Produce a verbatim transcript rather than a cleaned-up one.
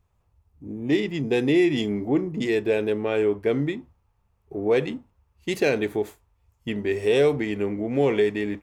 leydi daneri gondi e dande maayo Gambi waɗi hitande fof yimɓe heewɓe ina ngumo leyɗele